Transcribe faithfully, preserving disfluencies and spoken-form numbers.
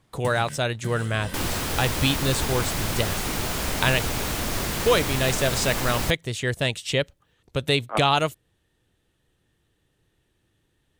core outside of Jordan Matthews. I've beaten this horse to death. And I, boy, it'd be nice to have a second round pick this year. Thanks, Chip. But they've got to